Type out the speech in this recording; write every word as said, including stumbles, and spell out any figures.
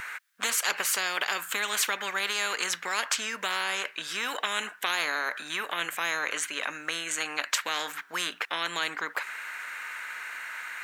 This episode of Fearless Rebel Radio is brought to you by You on Fire. You on Fire is the amazing twelve-week online group